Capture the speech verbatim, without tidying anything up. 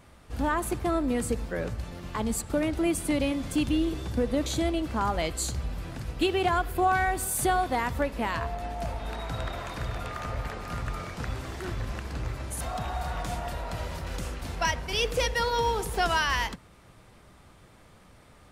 classical music group and is currently studying T V production in college. Give it up for South Africa. Patricia Belousova.